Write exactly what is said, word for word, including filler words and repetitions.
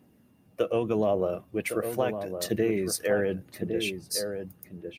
the Ogallala, which the reflect Ogallala, today's which reflect arid today's conditions. Arid conditions.